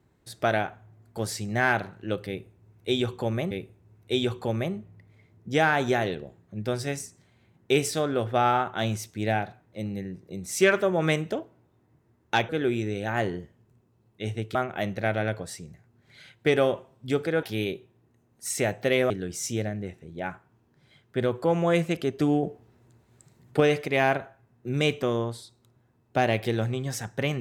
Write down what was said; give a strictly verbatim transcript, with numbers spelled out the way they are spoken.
para cocinar lo que ellos comen, ellos comen, ya hay algo. Entonces, eso los va a inspirar en, el, en cierto momento a que lo ideal es de que van a entrar a la cocina. Pero yo creo que se atrevan a que lo hicieran desde ya. Pero ¿cómo es de que tú puedes crear métodos para que los niños aprendan?